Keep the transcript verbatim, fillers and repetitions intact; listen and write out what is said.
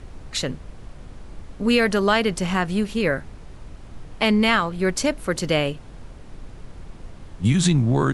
We are delighted to have you here. And now, your tip for today. Using words